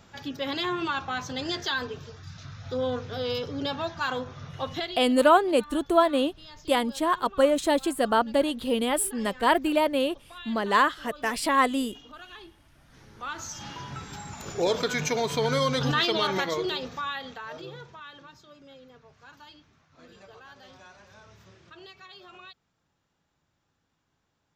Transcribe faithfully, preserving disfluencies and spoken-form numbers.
की पहने हमारे पास नहीं है चांदी की, तो उन्हें वो करो। एनरॉन नेतृत्वाने त्यांच्या अपयशाची जबाबदारी घेण्यास नकार दिल्याने मला हताशा आली. और कछु सोने होने को सामान मंगाओ नहीं, पायल डाली है, पायल बस वही में इन्हें वो कर दाई, गला दाई. हमने कहा हमारे